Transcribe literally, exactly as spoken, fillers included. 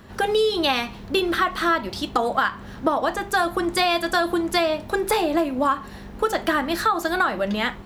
ก็นี่ไงดินพาดพาดอยู่ที่โต๊ะอะบอกว่าจะเจอคุณเจจะเจอคุณเจคุณเจอะไรวะผู้จัดการไม่เข้าซะหน่อยวันเนี้ย